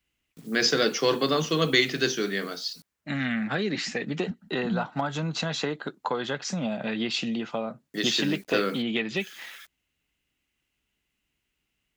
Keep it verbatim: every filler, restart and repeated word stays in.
Mesela çorbadan sonra beyti de söyleyemezsin. Hmm, hayır işte bir de e, lahmacunun içine şey koyacaksın ya, e, yeşilliği falan. Yeşillik, Yeşillik de evet. iyi gelecek.